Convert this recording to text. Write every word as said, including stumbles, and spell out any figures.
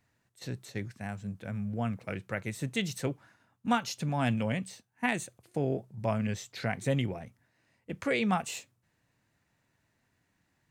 to two thousand one closed brackets. The digital, much to my annoyance, has four bonus tracks anyway. It pretty much